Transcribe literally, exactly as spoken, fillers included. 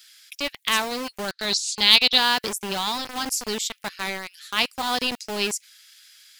Hourly workers, Snagajob is the all-in-one solution for hiring high-quality employees